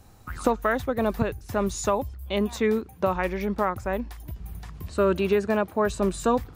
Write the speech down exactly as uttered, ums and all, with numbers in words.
So first we're gonna put some soap into the hydrogen peroxide. So D J is gonna pour some soap